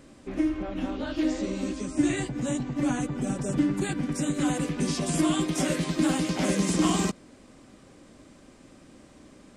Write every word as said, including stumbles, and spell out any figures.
Let me see if you're feeling right. Got the kryptonite, it's your song tonight, and it's on.